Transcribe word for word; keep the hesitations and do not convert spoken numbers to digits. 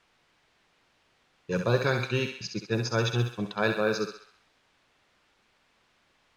Der Balkankrieg ist gekennzeichnet von teilweise